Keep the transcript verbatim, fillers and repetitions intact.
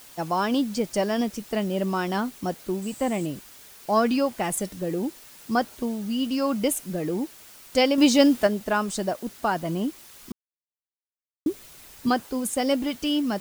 ವಾಣಿಜ್ಯ ಚಲನಚಿತ್ರ ನಿರ್ಮಾಣ ಮತ್ತು ವಿತರಣೆ, ಆಡಿಯೋ ಕ್ಯಾಸೆಟ್ಗಳು ಮತ್ತು ವಿಡಿಯೋ ಡಿಸ್ಕ್ಗಳು, ಟೆಲಿವಿಷನ್ ತಂತ್ರಾಂಶದ ಉತ್ಪಾದನೆ ಮತ್ತು ಸೆಲೆಬ್ರಿಟಿ ಮತ್ತು